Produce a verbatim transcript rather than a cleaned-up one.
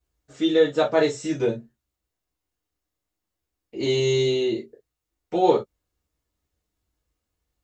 filha desaparecida. E, pô,